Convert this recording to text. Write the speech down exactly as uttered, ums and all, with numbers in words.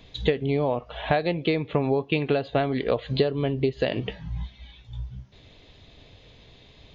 State, New York. Hagen came from a working-class family of German descent.